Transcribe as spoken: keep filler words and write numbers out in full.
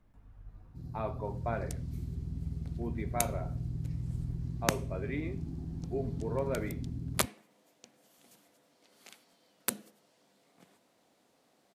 El compare, botifarra, el padrí, un porró de vi.